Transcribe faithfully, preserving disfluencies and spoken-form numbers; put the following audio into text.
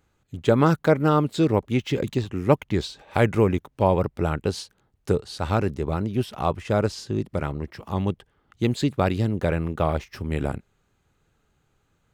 جمع کرنہٕ آمژٕ رۄپیہِ چھِ أکِس لۄکٹِس ہائیڈرولک پاور پلانٹَس تہِ سہارٕ دِوان یُس آبشارس سۭتۍ بناونہٕ چھُ آمُت ییٚمہِ سۭتۍ واریاہَن گھرَن گاش چھُ مِلان۔